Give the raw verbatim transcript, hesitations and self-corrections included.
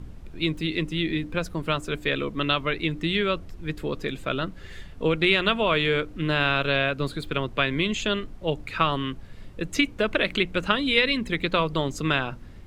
intervju, intervju, presskonferens är det fel ord, men han var intervjuat vid två tillfällen. Och det ena var ju när de skulle spela mot Bayern München och han tittar på det klippet. Han ger intrycket av någon som är